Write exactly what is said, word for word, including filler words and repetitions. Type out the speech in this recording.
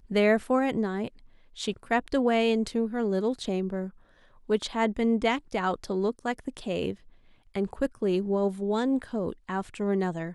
Therefore at night she crept away into her little chamber, which had been decked out to look like the cave, and quickly wove one coat after another,